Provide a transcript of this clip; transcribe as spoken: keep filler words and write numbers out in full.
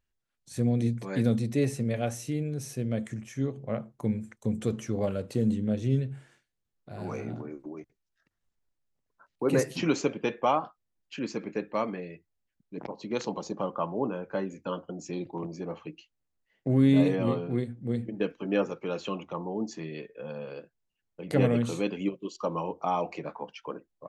C'est mon i- Ouais. identité, c'est mes racines, c'est ma culture. Voilà, comme, comme toi, tu auras la tienne, j'imagine. Oui, Euh, oui, oui. Oui, qu'est-ce mais tu qui... le sais peut-être pas, tu le sais peut-être pas, mais les Portugais sont passés par le Cameroun hein, quand ils étaient en train d'essayer de coloniser l'Afrique. Oui, D'ailleurs, oui, euh, oui, oui. une des premières appellations du Cameroun, c'est euh, rivière des Cameroun. crevettes, Rio dos Camarões. Ah, ok, d'accord, tu connais.